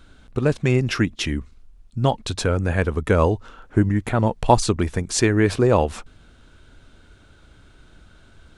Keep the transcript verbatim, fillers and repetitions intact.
But let me entreat you not to turn the head of a girl whom you cannot possibly think seriously of.